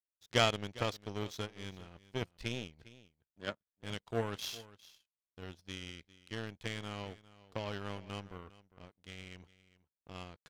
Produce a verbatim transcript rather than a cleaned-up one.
got him in Tuscaloosa in uh, fifteen. Yep. And of course, there's the Garantano Call Your Own Number uh, game uh,